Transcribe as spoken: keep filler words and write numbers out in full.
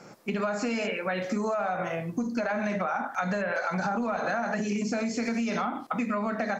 ඊට පස්සේ වයිෆ් කිව්වා මේ මුකුත් කරන්න එපා. අද අඟහරුවාද අද හීලින් සර්විස් එක තියෙනවා. අපි ප්‍රොපෝට් එකක්